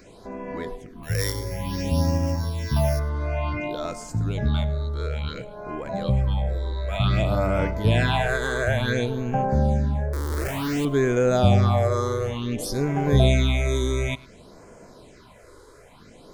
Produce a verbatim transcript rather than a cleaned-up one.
with rain. Just remember when you're home again, you belong to me.